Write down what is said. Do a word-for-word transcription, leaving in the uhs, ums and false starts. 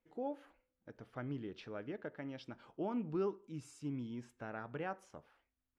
Ков, это фамилия человека, конечно, он был из семьи старообрядцев.